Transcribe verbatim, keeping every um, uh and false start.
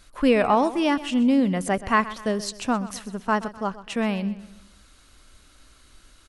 Queer all the afternoon as I packed those trunks for the five o'clock train.